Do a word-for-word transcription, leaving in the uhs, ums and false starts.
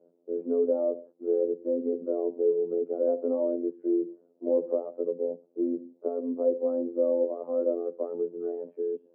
There's no doubt that if they get built, they will make our ethanol industry more profitable. These carbon pipelines, though, are hard on our farmers and ranchers.